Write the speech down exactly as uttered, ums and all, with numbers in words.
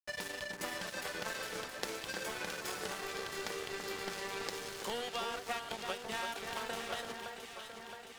Cobarde acompañar